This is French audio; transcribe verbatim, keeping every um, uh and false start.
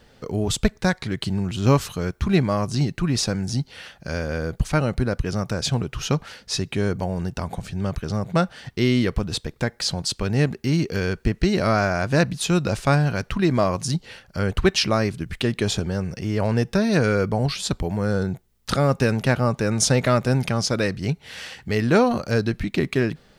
au spectacle qui nous offre tous les mardis et tous les samedis euh, pour faire un peu la présentation de tout ça. C'est que, bon, on est en confinement présentement et il n'y a pas de spectacles qui sont disponibles et euh, Pépé a, avait habitude à faire tous les mardis un Twitch live depuis quelques semaines et on était, euh, bon, je sais pas moi, une trentaine, quarantaine, cinquantaine quand ça allait bien. Mais là, euh, depuis quelques